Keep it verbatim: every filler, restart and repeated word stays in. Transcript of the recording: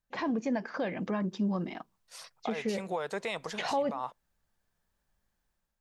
看不见的客人，不知道你听过没有？就哎，是听过呀，这个电影不是很新超吧？